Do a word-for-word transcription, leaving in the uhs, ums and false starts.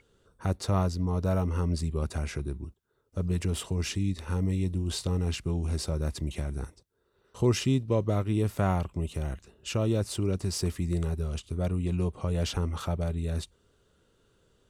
حتی از مادرم هم زیباتر شده بود و به جز خورشید همه دوستانش به او حسادت می کردند. خورشید با بقیه فرق می کرد. شاید صورت سفیدی نداشت و روی لب‌هایش هم خبری از